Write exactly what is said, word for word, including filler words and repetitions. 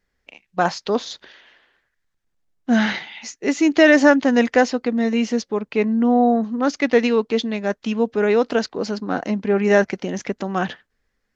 vastos. Ay, es, es interesante en el caso que me dices porque no, no es que te digo que es negativo, pero hay otras cosas ma- en prioridad que tienes que tomar.